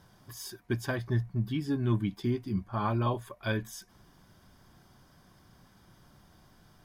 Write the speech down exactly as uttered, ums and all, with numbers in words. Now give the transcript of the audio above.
bezeichneten diese Novität im Paarlauf als